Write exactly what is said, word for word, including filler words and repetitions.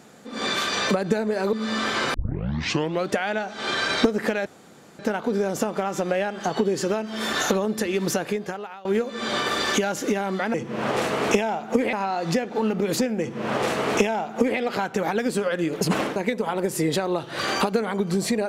maadaama ay insha Allah ta'ala dad kale tan ku diidan saan kala sameeyaan ku diisadaan agoonta iyo masaakiinta la caawiyo yaa yaa macna yaa wixii jeebka u la buuxsanay yaa wixii la qaatay waxa laga soo celiyo masaakiinta waxa laga siiyay insha Allah haddana waxaan guddoonsiinaa